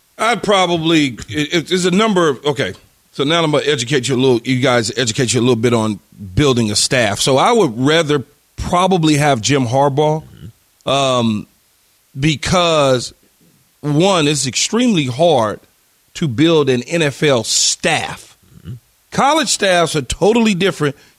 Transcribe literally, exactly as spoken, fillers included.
I'd probably it, there's a number of okay. So now I'm going to educate you a little. You guys educate you a little bit on building a staff. So I would rather probably have Jim Harbaugh um, because one, it's extremely hard to build an N F L staff. Mm-hmm. College staffs are totally different.